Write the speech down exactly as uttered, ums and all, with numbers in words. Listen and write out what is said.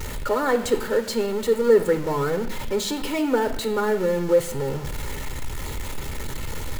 Clyde took her team to the livery barn, and she came up to my room with me.